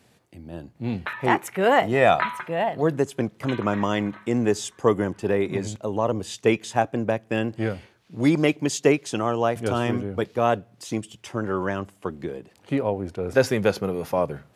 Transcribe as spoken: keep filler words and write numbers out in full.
Amen. Mm. Hey, that's good. Yeah. That's good. Word that's been coming to my mind in this program today mm-hmm. is a lot of mistakes happened back then. Yeah. We make mistakes in our lifetime, yes, but God seems to turn it around for good. He always does. That's the investment of the Father.